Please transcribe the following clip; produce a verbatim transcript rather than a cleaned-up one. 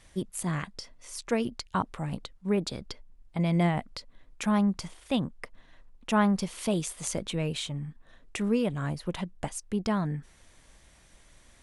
It sat, straight, upright, rigid, and inert, trying to think, trying to face the situation, to realize what had best be done.